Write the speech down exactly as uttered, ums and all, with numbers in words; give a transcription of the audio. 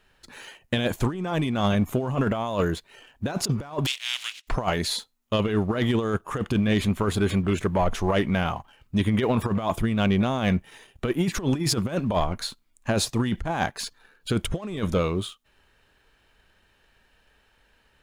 And at three ninety-nine, four hundred dollars, that's about the average price of a regular Cryptid Nation First Edition booster box right now. You can get one for about three ninety-nine, but each release event box has three packs. So twenty of those